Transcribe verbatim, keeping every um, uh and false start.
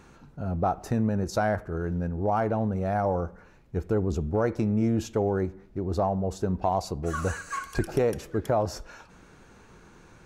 uh, about ten minutes after, and then right on the hour, if there was a breaking news story, it was almost impossible to, to catch, because